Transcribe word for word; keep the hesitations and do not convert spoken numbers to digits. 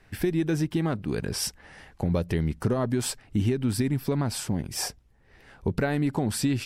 feridas e queimaduras, combater micróbios e reduzir inflamações. O Prime consiste